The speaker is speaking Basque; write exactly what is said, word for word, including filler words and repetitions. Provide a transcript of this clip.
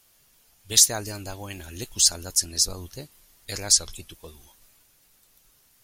Beste aldean dagoena lekuz aldatzen ez badute, erraz aurkituko dugu.